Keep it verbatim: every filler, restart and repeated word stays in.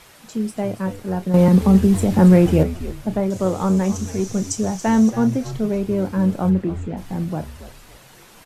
Tuesday at eleven a m on B C F M Radio, available on ninety-three point two F M, on digital radio and on the B C F M website.